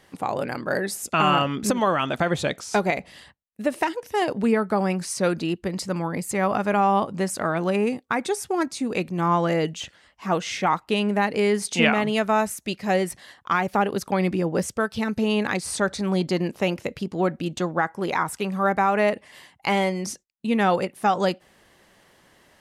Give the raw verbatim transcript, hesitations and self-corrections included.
follow numbers. Um, um, somewhere around there, five or six. Okay. The fact that we are going so deep into the Mauricio of it all this early, I just want to acknowledge how shocking that is to yeah. many of us, because I thought it was going to be a whisper campaign. I certainly didn't think that people would be directly asking her about it. And, you know, it felt like